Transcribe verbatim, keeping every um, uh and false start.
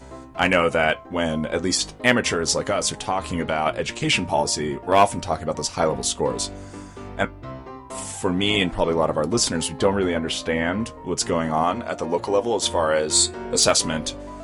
I know that when at least amateurs like us are talking about education policy, we're often talking about those high-level scores. And for me and probably a lot of our listeners, we don't really understand what's going on at the local level as far as assessment